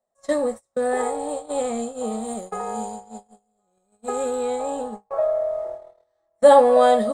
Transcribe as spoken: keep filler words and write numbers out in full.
to explain. The one who